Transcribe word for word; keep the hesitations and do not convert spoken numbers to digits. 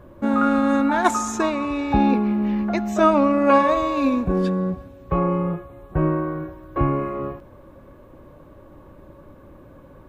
And I say it's alright.